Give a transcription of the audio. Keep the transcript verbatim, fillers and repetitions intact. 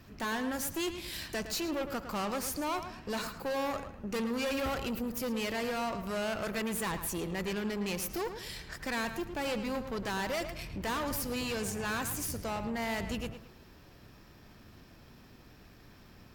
daljnosti, da čim bolj kakovostno lahko delujejo in funkcionirajo v organizaciji na delovnem mestu. Hkrati pa je bil poudarek, da usvojijo zlasti sodobne digitalne